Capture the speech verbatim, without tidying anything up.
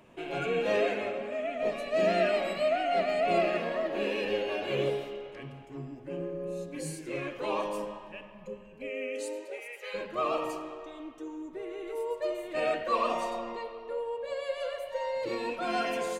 Denn du bist der Gott, denn du bist der Gott.